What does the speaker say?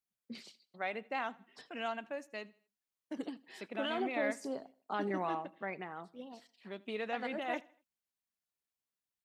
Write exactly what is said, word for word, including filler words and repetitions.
Write it down. Put it on a Post-it. Stick it Put on it your on mirror. A Post-it on your wall right now. Yeah. Repeat it every day.